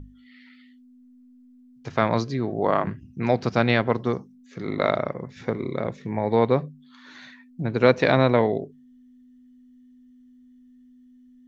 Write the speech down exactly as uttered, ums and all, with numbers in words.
انت فاهم قصدي. ونقطة تانية برضو في ال في ال في الموضوع ده، ان دلوقتي انا لو